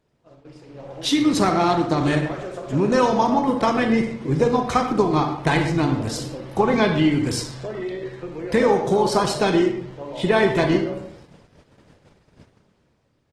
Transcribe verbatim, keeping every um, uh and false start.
仕草があるため、胸を守るために腕の角度が大事なのです。これが理由です。手を交差したり開いたり、